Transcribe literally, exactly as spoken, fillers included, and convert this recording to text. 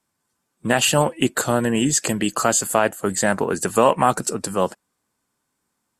National economies can be classified, for example, as developed markets or developing.